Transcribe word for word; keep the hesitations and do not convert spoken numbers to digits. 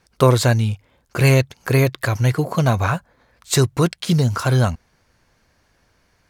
दरजानि grade grade गाबनायखौ खोनाबा जोबोद गिनो ओंखारो आं।